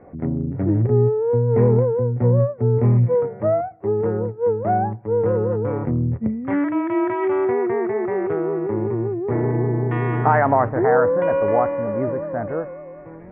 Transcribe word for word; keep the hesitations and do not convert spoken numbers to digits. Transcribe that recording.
Hi, I'm Arthur Harrison at the Washington Music Center.